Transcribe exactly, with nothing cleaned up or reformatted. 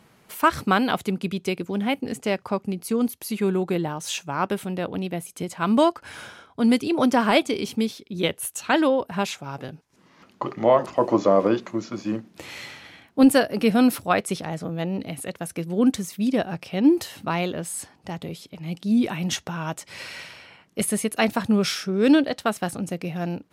Fachmann auf dem Gebiet der Gewohnheiten ist der Kognitionspsychologe Lars Schwabe von der Universität Hamburg. Und mit ihm unterhalte ich mich jetzt. Hallo, Herr Schwabe. Guten Morgen, Frau Kosare, ich grüße Sie. Unser Gehirn freut sich also, wenn es etwas Gewohntes wiedererkennt, weil es dadurch Energie einspart. Ist das jetzt einfach nur schön und etwas, was unser Gehirn